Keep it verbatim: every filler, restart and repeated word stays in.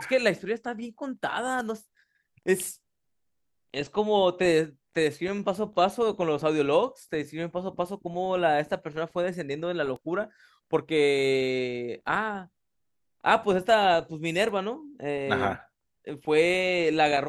Es que la historia está bien contada. No, es, es como te, te describen paso a paso con los audiologs, te describen paso a paso cómo la, esta persona fue descendiendo en la locura, porque, ah, ah, pues esta, pues Minerva, ¿no? Eh, Ajá. Fue, la agarró